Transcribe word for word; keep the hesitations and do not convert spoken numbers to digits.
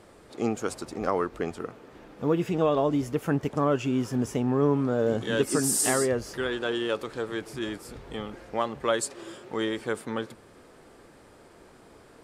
interested in our printer. And what do you think about all these different technologies in the same room, uh, yeah, different it's areas? Great idea to have it, it in one place. We have multiple